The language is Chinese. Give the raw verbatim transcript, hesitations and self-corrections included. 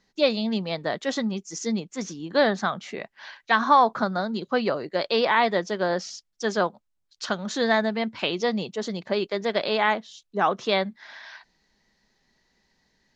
电影里面的，就是你只是你自己一个人上去，然后可能你会有一个 A I 的这个这种城市在那边陪着你，就是你可以跟这个 A I 聊天。